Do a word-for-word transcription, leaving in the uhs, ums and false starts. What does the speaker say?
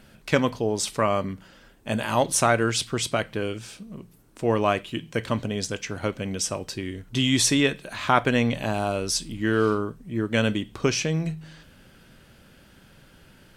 chemicals from an outsider's perspective for like you, the companies that you're hoping to sell to? Do you see it happening as you're you're going to be pushing